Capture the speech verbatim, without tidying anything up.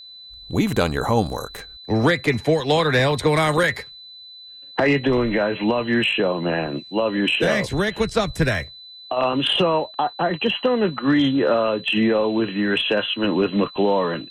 We've done your homework. Rick in Fort Lauderdale. What's going on, Rick? How you doing, guys? Love your show, man. Love your show. Thanks, Rick. What's up today? Um, so I, I just don't agree, uh, Gio, with your assessment with McLaurin.